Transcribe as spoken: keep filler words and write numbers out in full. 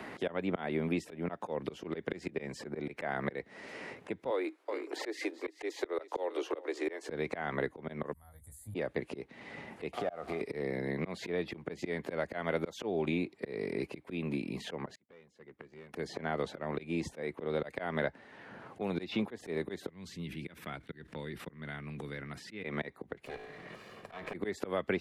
chiama Di Maio in vista di un accordo sulle presidenze delle Camere, che poi, poi se si mettessero d'accordo sulla presidenza delle Camere, come è normale che sia, perché è chiaro che eh, non si elegge un Presidente della Camera da soli e eh, che quindi insomma si pensa che il Presidente del Senato sarà un leghista e quello della Camera uno dei cinque Stelle, questo non significa affatto che poi formeranno un governo assieme, ecco perché anche questo va precisato.